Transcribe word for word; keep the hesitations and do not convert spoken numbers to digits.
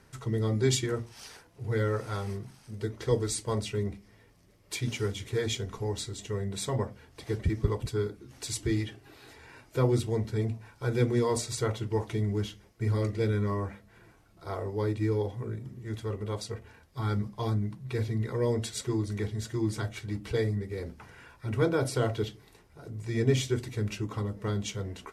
coming on this year, where um, the club is sponsoring teacher education courses during the summer to get people up to, to speed. That was one thing. And then we also started working with Micheál Glennon, our, our Y D O, or Youth Development Officer, um, on getting around to schools and getting schools actually playing the game. And when that started, the initiative that came through Connacht Branch and